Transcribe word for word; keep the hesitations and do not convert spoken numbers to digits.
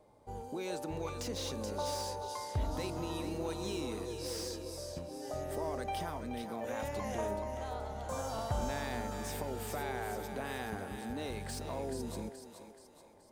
Where's the morticians? They need more years for all the counting they gon' have to do. Nines, four fives, dimes, nicks, O's, and